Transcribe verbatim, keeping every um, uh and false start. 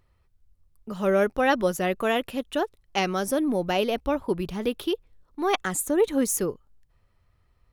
ঘৰৰ পৰা বজাৰ কৰাৰ ক্ষেত্ৰত এমাজন মোবাইল এপৰ সুবিধা দেখি মই আচৰিত হৈছোঁ।